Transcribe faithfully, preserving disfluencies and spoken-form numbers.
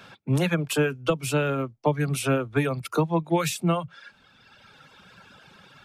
Nie wiem, czy dobrze powiem, że wyjątkowo głośno.